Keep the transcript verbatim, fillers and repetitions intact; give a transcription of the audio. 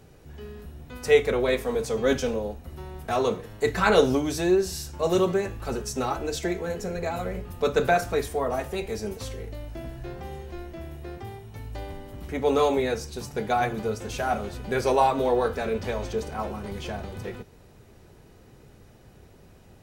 take it away from its original element. It kind of loses a little bit because it's not in the street when it's in the gallery, but the best place for it, I think, is in the street. People know me as just the guy who does the shadows. There's a lot more work that entails just outlining a shadow and taking